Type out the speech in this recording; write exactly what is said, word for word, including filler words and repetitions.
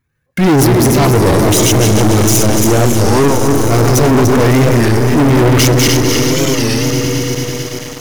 pénzügyi támogatást is megnyomott Szerbiából, tehát az Európai Uniós